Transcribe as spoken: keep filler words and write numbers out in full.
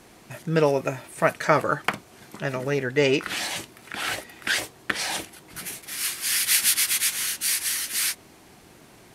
middle of the front cover at a later date.